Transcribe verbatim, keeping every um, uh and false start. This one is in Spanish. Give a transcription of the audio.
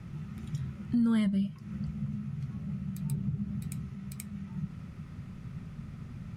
nueve